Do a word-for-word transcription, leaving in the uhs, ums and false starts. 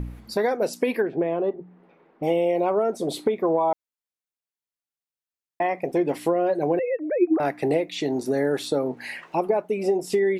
So I got my speakers mounted, and I run some speaker wire back and through the front, and I went ahead and made my connections there. So I've got these in series